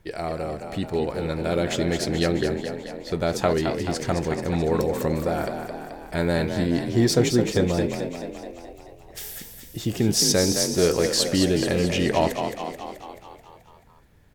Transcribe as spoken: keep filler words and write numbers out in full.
out of people, and then that actually makes him younger. So that's how he he's kind of like immortal from that. And then he he essentially can like he can sense the like speed and energy off